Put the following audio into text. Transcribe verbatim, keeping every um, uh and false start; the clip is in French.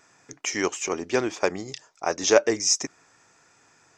Une lecture sur les biens de famille a déjà existé.